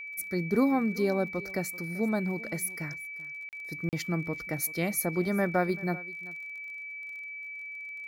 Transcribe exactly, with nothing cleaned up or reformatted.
pri druhom diele podcastu Womanhood bodka es ká. V dnešnom podcaste sa budeme baviť na